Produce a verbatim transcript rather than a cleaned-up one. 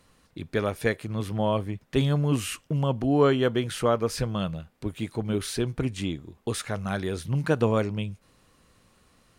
e pela fé que nos move, tenhamos uma boa e abençoada semana, porque, como eu sempre digo, os canalhas nunca dormem